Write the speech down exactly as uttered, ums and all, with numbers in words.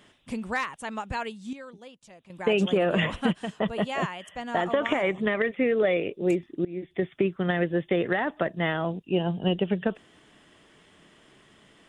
congrats. I'm about a year late to congratulate Thank you. you. But yeah, it's been a That's a okay. While. It's never too late. We we used to speak when I was a state rep, but now, you know, in a different company.